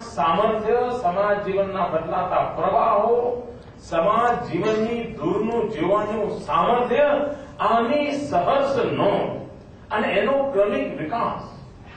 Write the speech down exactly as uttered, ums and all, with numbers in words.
સામર્થ્ય સમાજ જીવનના બદલાતા પ્રવાહો, સમાજ જીવનની દૂરનું જીવવાનું સામર્થ્ય, આની સહર્ષ નોંધ અને એનો ક્રમિક વિકાસ